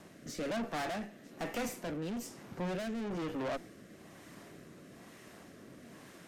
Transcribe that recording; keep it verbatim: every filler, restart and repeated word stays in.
del pare, aquest permís podrà gaudir-lo